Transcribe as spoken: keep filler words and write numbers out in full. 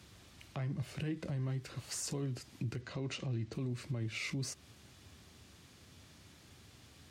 I'm afraid I might have soiled the couch a little with my shoes.